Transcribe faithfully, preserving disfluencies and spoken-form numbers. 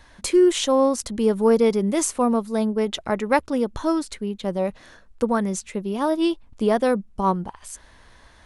Two shoals to be avoided in this form of language are directly opposed to each other. The one is triviality, the other bombast.